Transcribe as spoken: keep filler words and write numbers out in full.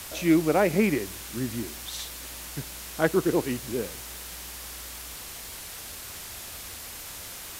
you, but I hated reviews. I really did.